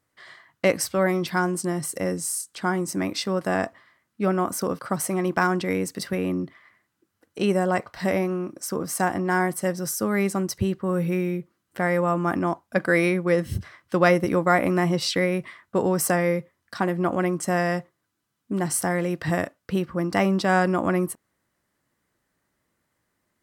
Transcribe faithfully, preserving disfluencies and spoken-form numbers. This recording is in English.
exploring transness is trying to make sure that you're not sort of crossing any boundaries between either like putting sort of certain narratives or stories onto people who very well might not agree with the way that you're writing their history, but also kind of not wanting to necessarily put people in danger, not wanting to